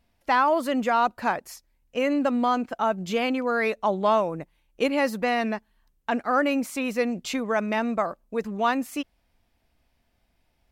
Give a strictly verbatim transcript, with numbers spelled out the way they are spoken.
thousand job cuts in the month of January alone. It has been an earnings season to remember, with one C